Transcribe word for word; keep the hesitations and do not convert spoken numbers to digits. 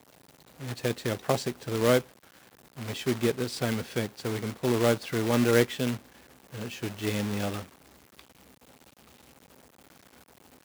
and attach our prusik to the rope, and we should get the same effect. So we can pull the rope through one direction and it should jam the other.